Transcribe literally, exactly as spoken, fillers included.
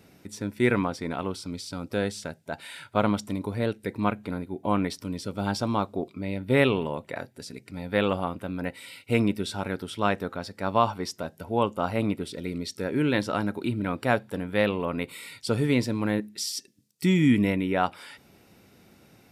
sen firmaa siinä alussa, missä on töissä, että varmasti niin kuin HealthTech-markkinointi kun onnistuu, niin se on vähän sama kuin meidän Velloa käyttäisi. Eli meidän Vellohan on tämmöinen hengitysharjoituslaite, joka sekä vahvistaa että huoltaa hengityselimistöä. Yleensä aina kun ihminen on käyttänyt Velloa, niin se on hyvin semmoinen tyynen ja